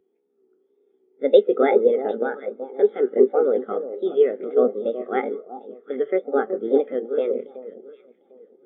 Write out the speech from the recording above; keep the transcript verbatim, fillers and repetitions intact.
The basic Latin Unicode block, sometimes informally called T zero controls in basic Latin, is the first block of the Unicode standard.